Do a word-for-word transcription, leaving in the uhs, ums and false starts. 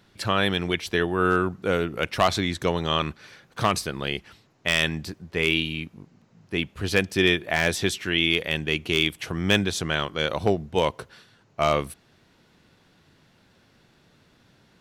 time in which there were uh, atrocities going on constantly, and they they presented it as history, and they gave tremendous amount, a whole book of